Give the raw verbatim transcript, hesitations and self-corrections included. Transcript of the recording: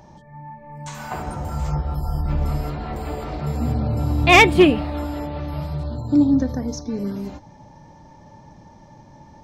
Ed! Ele ainda tá respirando.